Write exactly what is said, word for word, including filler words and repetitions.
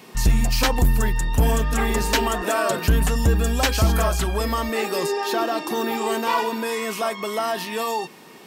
See you trouble free, pouring threes with my dog. Dreams of living luxury, Casa with my amigos. Shout out Clooney, run out with millions like Bellagio.